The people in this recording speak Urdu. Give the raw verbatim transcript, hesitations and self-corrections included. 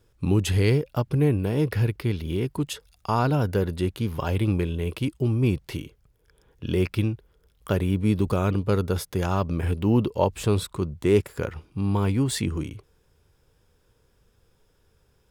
مجھے اپنے نئے گھر کے لیے کچھ اعلی درجے کی وائرنگ ملنے کی امید تھی، لیکن قریبی دکان پر دستیاب محدود آپشنز کو دیکھ کر مایوسی ہوئی۔